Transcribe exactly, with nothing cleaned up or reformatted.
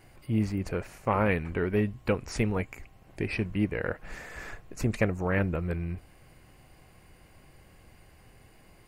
easy to find, or they don't seem like they should be there. It seems kind of random and